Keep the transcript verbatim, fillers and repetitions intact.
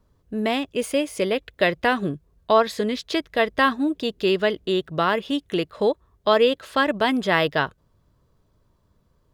मैं इसे सिलेक्ट करता हूँ और सुनिश्चित करता हूँ कि केवल एक बार ही क्लिक हो और एक फ़र बन जाएगा।